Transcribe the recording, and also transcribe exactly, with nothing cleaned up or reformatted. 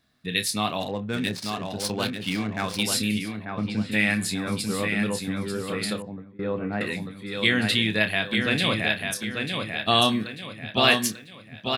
that it's not all of them. It's not all a select few, and how he's seen Clemson fans, you know, throw up the middle finger, throw stuff on the field, and I guarantee you that happens. I know it happens. I know it happens. Um, but but